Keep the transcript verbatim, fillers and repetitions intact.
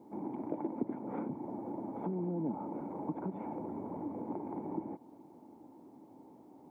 수영이 아니야. 어떡하지?